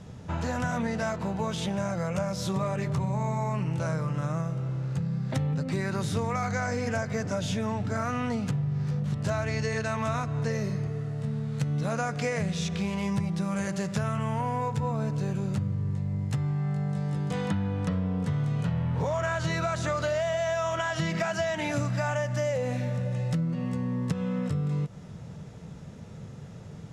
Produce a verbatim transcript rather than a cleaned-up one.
って涙こぼしながら座り込んだよな。だけど空が開けた瞬間に二人で黙って、ただ景色に見とれてたのを覚えてる。同じ場所で同じ風に吹かれて、